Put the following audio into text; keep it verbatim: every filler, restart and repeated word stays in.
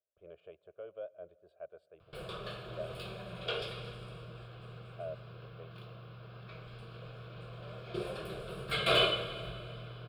Pinochet took over, and it has had a stable um,